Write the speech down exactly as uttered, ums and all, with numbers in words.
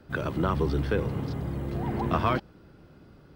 of novels and films. A harsh